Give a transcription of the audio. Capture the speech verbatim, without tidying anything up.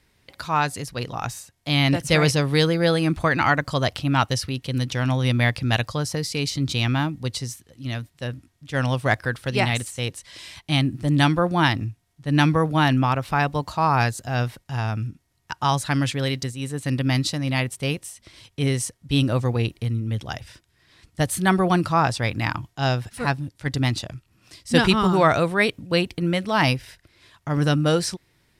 cause is weight loss. And That's there right. was a really, really important article that came out this week in the Journal of the American Medical Association, JAMA, which is, you know, the journal of record for the yes. United States. And the number one, the number one modifiable cause of um, Alzheimer's related diseases and dementia in the United States is being overweight in midlife. That's the number one cause right now of for, have, for dementia. So Nuh-uh. people who are overweight weight in midlife are the most